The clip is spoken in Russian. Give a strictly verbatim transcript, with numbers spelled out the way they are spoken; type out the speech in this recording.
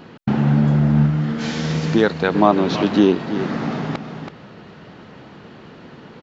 сбер ты обманываешь людей